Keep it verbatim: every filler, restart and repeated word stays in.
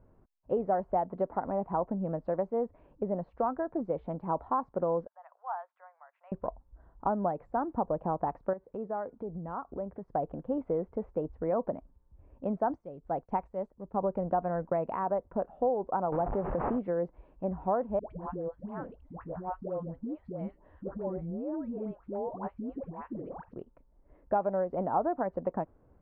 Azar said the Department of Health and Human Services is in a stronger position to help hospitals than it was during March and April. Unlike some public health experts, Azar did not link the spike in cases to states reopening. In some states, like Texas, Republican Governor Greg Abbott put holds on elective procedures in hard-hit populous counties, where hospitals in Houston reported nearly hitting full I C U capacity this week. Governors in other parts of the country